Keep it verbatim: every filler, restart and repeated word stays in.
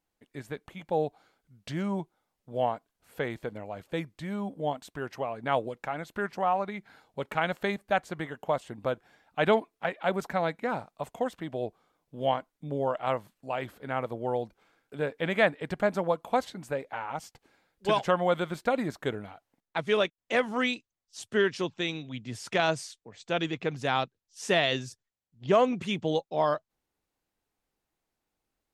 is that people do want faith in their life. They do want spirituality. Now, what kind of spirituality? What kind of faith? That's a bigger question. But I don't, I, I was kind of like, yeah, of course people want more out of life and out of the world. The, and again, it depends on what questions they asked to well, determine whether the study is good or not. I feel like every spiritual thing we discuss or study that comes out says young people are